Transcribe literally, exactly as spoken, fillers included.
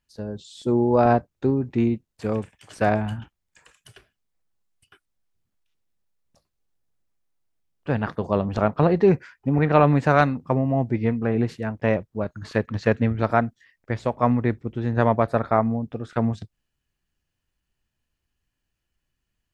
sesuatu di Jogja. Itu enak tuh kalau misalkan kalau itu ini mungkin kalau misalkan kamu mau bikin playlist yang kayak buat ngeset ngeset nih misalkan besok kamu diputusin sama pacar kamu terus kamu